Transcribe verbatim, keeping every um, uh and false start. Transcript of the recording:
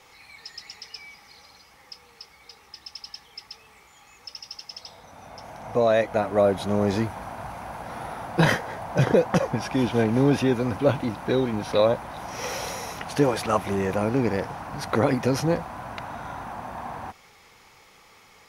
By heck, that road's noisy. Excuse me, noisier than the bloody building site. Still, it's lovely here though, look at it. It's great, doesn't it?